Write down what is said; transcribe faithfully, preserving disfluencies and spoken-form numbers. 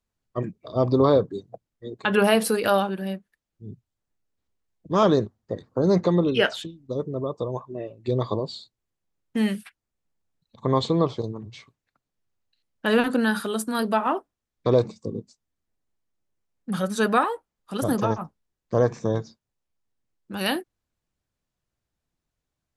عبد عبد الوهاب يعني، يمكن. عبد الوهاب، سوري، اه عبد الوهاب. ما علينا. طيب خلينا نكمل يلا. التشيل بتاعتنا بقى طالما احنا جينا خلاص. امم كنا وصلنا لفين؟ انا مش فاكر. غالبا كنا خلصنا أربعة. ثلاثة ثلاثة. ما خلصناش أربعة. لا خلصنا ثلاثة. أربعة. ثلاثة ثلاثة. مجال.